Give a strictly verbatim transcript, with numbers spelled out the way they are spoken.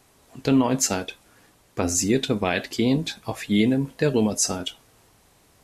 und der Neuzeit basierte weitgehend auf jenem der Römerzeit.